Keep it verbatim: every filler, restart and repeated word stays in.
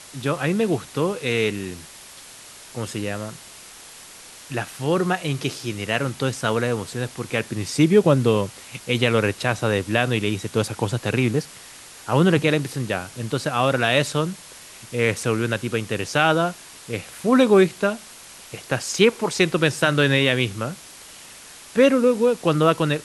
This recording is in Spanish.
Yo, a mí me gustó el, ¿cómo se llama? La forma en que generaron toda esa ola de emociones, porque al principio cuando ella lo rechaza de plano y le dice todas esas cosas terribles, a uno le queda la impresión ya. Entonces ahora la Eson eh, se volvió una tipa interesada, es full egoísta, está cien por ciento pensando en ella misma, pero luego cuando va con el